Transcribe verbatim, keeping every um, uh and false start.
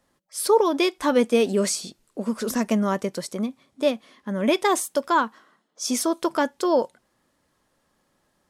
ソロで食べてよし。お酒のあてとしてね。で、あの、レタスとか、シソとかと